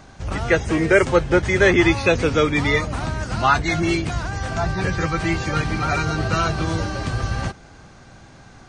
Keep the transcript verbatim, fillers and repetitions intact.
इतक्या सुंदर पद्धतीनं ही रिक्षा सजवलेली आहे. मागे ही छत्रपती शिवाजी महाराजांचा जो